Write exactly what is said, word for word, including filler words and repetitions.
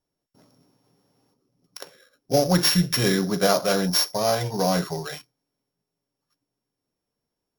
What would she do without their inspiring rivalry?